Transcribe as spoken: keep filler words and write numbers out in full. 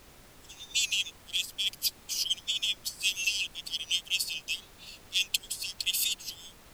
Minim respect sul minim semnal pe care noi vrem să-l dăm pentru sacrificiu